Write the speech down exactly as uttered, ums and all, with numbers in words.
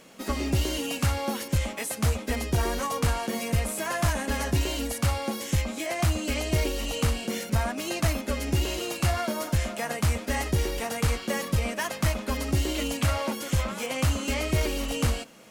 Conmigo es muy temprano, va a regresar a la disco. Yeah, yeah, yeah. Mami, ven conmigo. Gotta get that, gotta get that, quédate conmigo. Yeah, yeah, yeah.